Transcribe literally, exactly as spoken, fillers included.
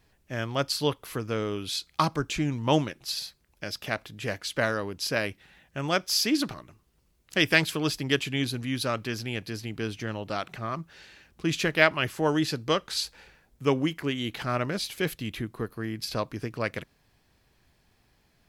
And let's look for those opportune moments, as Captain Jack Sparrow would say, and let's seize upon them. Hey, thanks for listening. Get your news and views on Disney at Disney Biz Journal dot com. Please check out my four recent books, The Weekly Economist, fifty-two quick reads to help you think like an